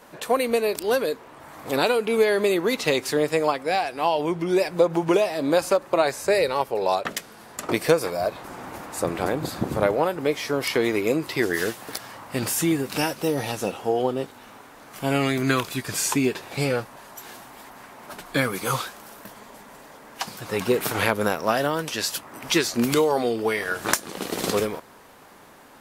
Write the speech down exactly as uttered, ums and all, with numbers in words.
twenty minute limit, and I don't do very many retakes or anything like that, and all blah, blah, blah, blah, and mess up what I say an awful lot because of that sometimes. But I wanted to make sure and show you the interior and see that that there has that hole in it. I don't even know if you can see it here. There we go. That they get from having that light on, just just normal wear for them.